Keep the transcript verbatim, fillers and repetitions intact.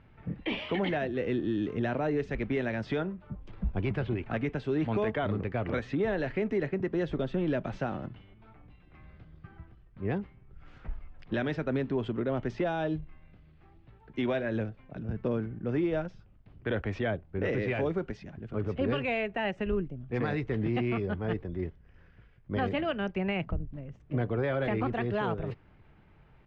¿Cómo es la, la, la, la radio esa que piden la canción? Aquí está su disco. Aquí está su disco. Monte Carlo. Monte Carlo. Recibían a la gente y la gente pedía su canción y la pasaban. ¿Mirá? La Mesa también tuvo su programa especial. Igual a los, a los de todos los días. Pero especial. Pero eh, especial. Hoy fue especial. Hoy fue hoy fue especial. Sí, porque está, es el último. Es sí. más distendido, es más distendido. Me, no, si algo no tiene... Es, me acordé ahora que dijiste eso de,